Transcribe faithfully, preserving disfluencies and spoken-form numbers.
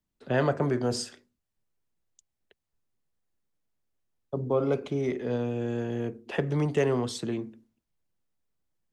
ايام ما كان بيمثل. طب بقول لك ايه، أه بتحب مين تاني ممثلين؟